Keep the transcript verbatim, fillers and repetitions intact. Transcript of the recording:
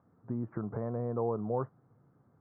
the Eastern Panhandle and more